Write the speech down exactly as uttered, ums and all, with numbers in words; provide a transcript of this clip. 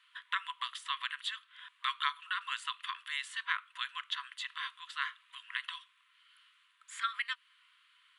tăng một bậc so với năm trước. Báo cáo cũng đã mở rộng phạm vi xếp hạng với một trăm chín mươi ba quốc gia, vùng lãnh thổ. So với năm